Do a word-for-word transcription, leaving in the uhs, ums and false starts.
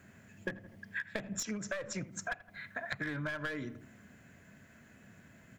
精彩精彩 ，Remember it。